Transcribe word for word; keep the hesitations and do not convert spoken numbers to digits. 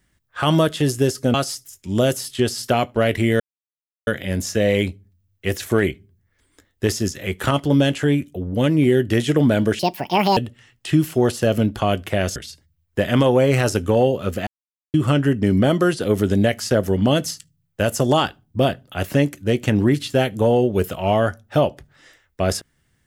How much is this going to cost? Let's just stop right here and say it's free. This is a complimentary one-year digital membership for Airhead two forty-seven podcasters. The M O A has a goal of adding two hundred new members over the next several months. That's a lot, but I think they can reach that goal with our help by